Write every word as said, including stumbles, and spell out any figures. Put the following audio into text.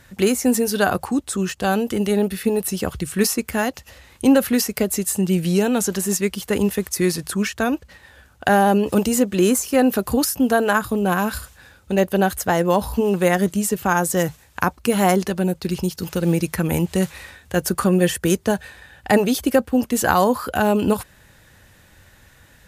Bläschen sind so der Akutzustand, in denen befindet sich auch die Flüssigkeit. In der Flüssigkeit sitzen die Viren, also das ist wirklich der infektiöse Zustand. Und diese Bläschen verkrusten dann nach und nach und etwa nach zwei Wochen wäre diese Phase abgeheilt, aber natürlich nicht unter den Medikamente. Dazu kommen wir später. Ein wichtiger Punkt ist auch noch